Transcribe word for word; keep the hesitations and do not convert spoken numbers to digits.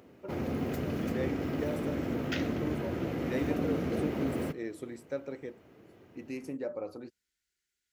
De ahí ya está. De ahí dentro de la aplicación puedes eh, solicitar tarjeta y te dicen ya para solicitar